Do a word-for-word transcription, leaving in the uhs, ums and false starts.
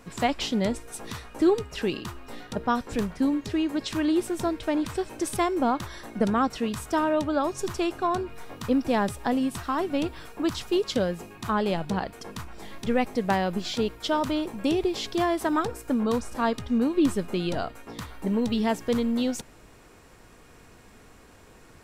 Perfectionists, Dhoom three. Apart from Dhoom three, which releases on twenty-fifth December, the Madhuri starrer will also take on Imtiaz Ali's Highway, which features Alia Bhatt. Directed by Abhishek Chaubey, De Ishqiya is amongst the most hyped movies of the year. The movie has been in news